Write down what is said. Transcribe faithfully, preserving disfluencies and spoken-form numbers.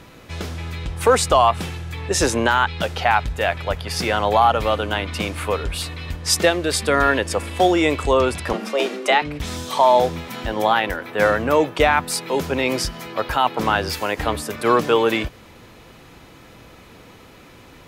First off, this is not a cap deck like you see on a lot of other nineteen footers. Stem to stern, it's a fully enclosed complete deck, hull, and liner. There are no gaps, openings, or compromises when it comes to durability